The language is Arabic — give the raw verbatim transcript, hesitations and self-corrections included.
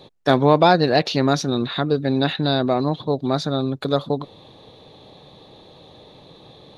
طب هو بعد الأكل مثلا حابب إن احنا بقى نخرج مثلا كده خروج